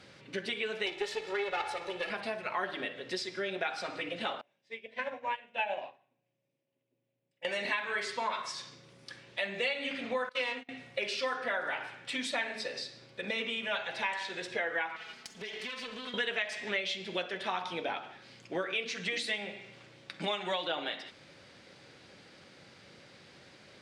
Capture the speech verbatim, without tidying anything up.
Particularly if they disagree about something, they don't have to have an argument, but disagreeing about something can help. So you can have a line of dialogue, and then have a response. And then you can work in a short paragraph, two sentences, that may be even attached to this paragraph, that gives a little bit of explanation to what they're talking about. We're introducing one world element.